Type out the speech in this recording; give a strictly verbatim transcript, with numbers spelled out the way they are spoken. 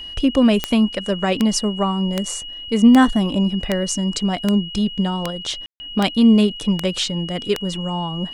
people may think of the rightness or wrongness is nothing in comparison to my own deep knowledge, my innate conviction that it was wrong.